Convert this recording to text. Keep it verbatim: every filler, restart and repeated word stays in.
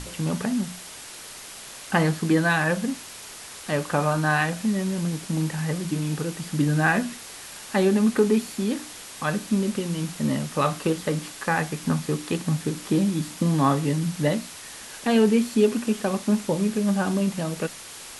De meu pai não. Aí eu subia na árvore. Aí eu ficava lá na árvore, né? Minha mãe com muita raiva de mim por eu ter subido na árvore. Aí eu lembro que eu descia. Olha que independência, né? Eu falava que eu ia sair de casa, que não sei o que, que não sei o que. Isso com nove anos, dez. Aí eu descia porque eu estava com fome e perguntava a mãe dela pra